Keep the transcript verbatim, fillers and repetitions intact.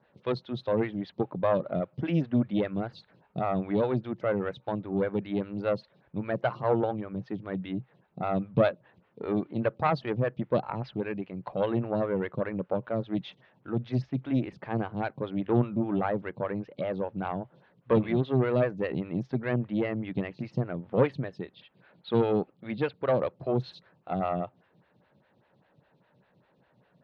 first two stories we spoke about, uh, please do D M us. Um, we always do try to respond to whoever D Ms us, no matter how long your message might be. Um, but uh, in the past, we've had people ask whether they can call in while we're recording the podcast, which logistically is kind of hard because we don't do live recordings as of now. But we also realized that in Instagram D M, you can actually send a voice message. So we just put out a post uh,